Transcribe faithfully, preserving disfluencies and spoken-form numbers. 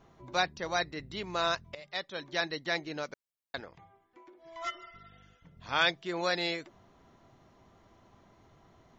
batte wadde dimma e etol jande janginoɓe no hanki woni